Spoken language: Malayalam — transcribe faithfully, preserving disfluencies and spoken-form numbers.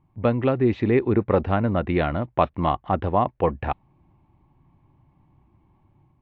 ബംഗ്ലാദേശിലെ ഒരു പ്രധാന നദിയാണ് പദ്മ അഥവാ പൊഡ്ഡ.